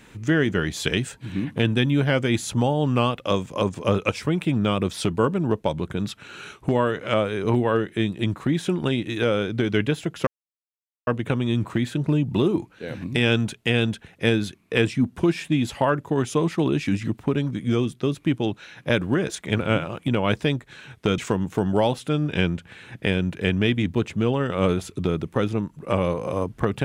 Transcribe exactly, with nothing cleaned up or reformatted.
very, very safe. Mm-hmm. And then you have a small knot of, of uh, a shrinking knot of suburban Republicans who are uh, who are in, increasingly uh, their their districts are. are becoming increasingly blue. Yeah. Mm-hmm. And and as as you push these hardcore social issues, you're putting those those people at risk. And uh, you know, I think that from from Ralston and and and maybe Butch Miller, uh, the the president uh, uh, pro tem-